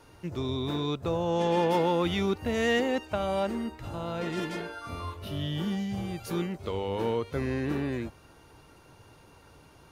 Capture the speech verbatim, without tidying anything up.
누도 유대 단타이 희준도 등